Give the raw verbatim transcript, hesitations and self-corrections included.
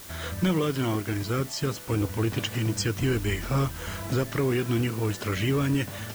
Nevladina organizacija Spoljnopolitičke inicijative B i H zapravo jedno njihovo istraživanje